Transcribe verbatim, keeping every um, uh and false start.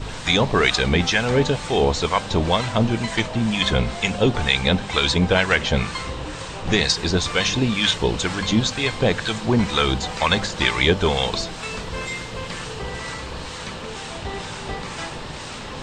The operator may generate a force of up to one hundred fifty newton in opening and closing direction. This is especially useful to reduce the effect of wind loads on exterior doors.